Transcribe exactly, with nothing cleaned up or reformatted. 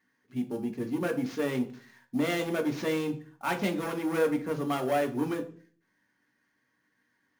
people, because you might be saying, man, you might be saying, I can't go anywhere because of my wife. Women,